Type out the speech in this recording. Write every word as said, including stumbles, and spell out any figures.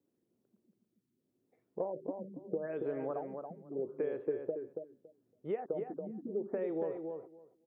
Well, Paul says, and what I'm with this is, yes, yes, you can say, well,